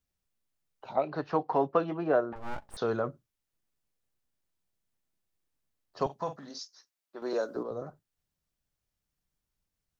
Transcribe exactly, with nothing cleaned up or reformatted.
Kanka çok kolpa gibi geldi bu söylem. Çok popülist gibi geldi bana.